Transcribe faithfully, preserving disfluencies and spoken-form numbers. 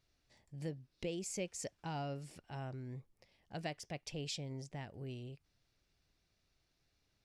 the basics of um, of expectations that we